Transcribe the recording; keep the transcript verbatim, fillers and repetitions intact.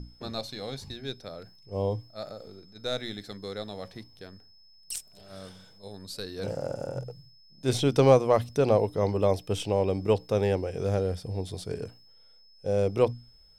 Men alltså jag har ju skrivit här. Ja. Uh, det där är ju liksom början av artikeln. Uh, vad hon säger. Uh, det slutar med att vakterna och ambulanspersonalen brottar ner mig. Det här är hon som säger. Uh, brott